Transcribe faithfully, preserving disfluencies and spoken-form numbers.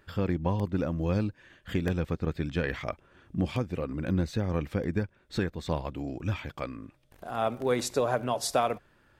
ادخار بعض الأموال خلال فترة الجائحة، محذرا من أن سعر الفائدة سيتصاعد لاحقا. Um, we still have not started